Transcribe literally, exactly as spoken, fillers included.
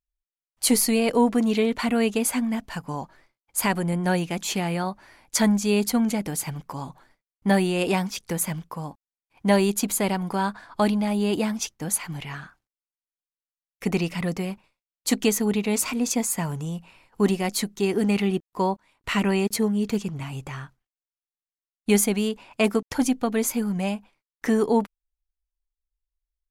추수의 오분의 일을 바로에게 상납하고 사분은 너희가 취하여 전지의 종자도 삼고 너희의 양식도 삼고 너희 집사람과 어린아이의 양식도 삼으라. 그들이 가로되 주께서 우리를 살리셨사오니 우리가 주께 은혜를 입고 바로의 종이 되겠나이다. 요셉이 애굽 토지법을 세우매 그 오